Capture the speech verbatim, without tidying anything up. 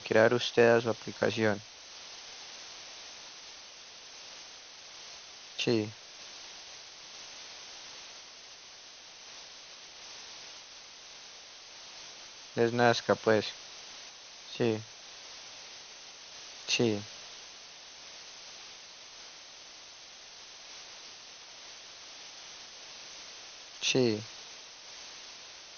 crear usted a su aplicación. Sí. Les nazca pues. Sí. Sí. Sí.